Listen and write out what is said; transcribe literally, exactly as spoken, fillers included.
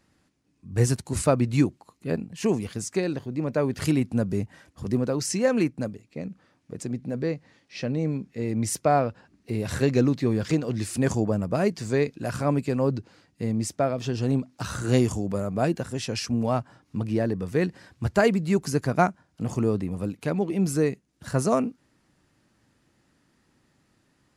באיזה תקופה בדיוק, כן? שוב, יחזקאל, אנחנו יודעים מתי הוא התחיל להתנבא, אנחנו יודעים מתי הוא סיים להתנבא, כן? בעצם מתנבא שנים אה, מספר אה, אחרי גלות יהויכין, עוד לפני חורבן הבית, ולאחר מכן עוד אה, מספר רב של שנים אחרי חורבן הבית, אחרי שהשמועה מגיעה לבבל. מתי בדיוק זה קרה? אנחנו לא יודעים, אבל כאמור, אם זה חזון,